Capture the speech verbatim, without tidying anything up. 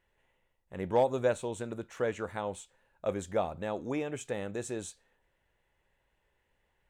And he brought the vessels into the treasure house of his God. Now, we understand this is